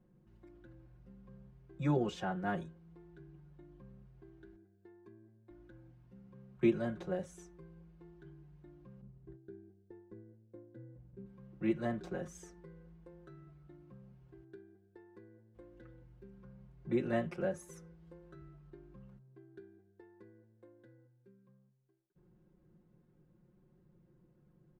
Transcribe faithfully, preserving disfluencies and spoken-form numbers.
容赦ない relentless relentless relentless